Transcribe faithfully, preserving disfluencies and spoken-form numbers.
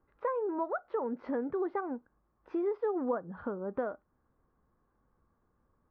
在某种程度上其实是吻合的。